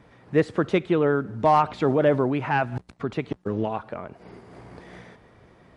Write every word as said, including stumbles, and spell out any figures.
This particular box or whatever, we have this particular lock on.